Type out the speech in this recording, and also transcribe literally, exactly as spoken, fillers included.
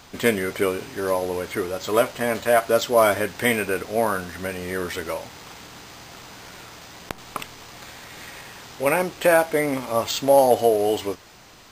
continue till you're all the way through. That's a left-hand tap. That's why I had painted it orange many years ago. When I'm tapping uh, small holes with